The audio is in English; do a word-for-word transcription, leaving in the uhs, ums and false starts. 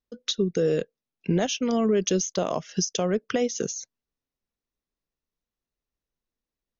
to the National Register of Historic Places.